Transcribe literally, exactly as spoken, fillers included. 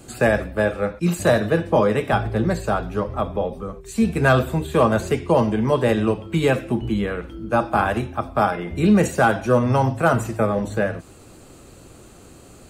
server. Il server poi recapita il messaggio a Bob. Signal funziona secondo il modello peer-to-peer, da pari a pari. Il messaggio non transita da un server.